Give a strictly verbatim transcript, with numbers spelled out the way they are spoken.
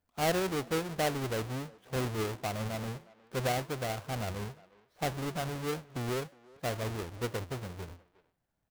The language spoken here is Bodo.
आरो बेखौ दालि बायदि झलबो बानायनानै गोबा गोबा हानानै साग्लिनानैबो बियो जाजायो बेदरफोरजोंबो।